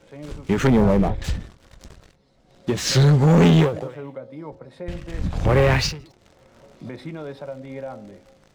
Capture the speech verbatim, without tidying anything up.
いうふうに思います。いや、すごいよこれ。これ足。